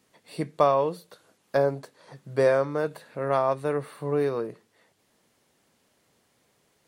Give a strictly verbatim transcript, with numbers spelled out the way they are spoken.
He paused and beamed rather freely.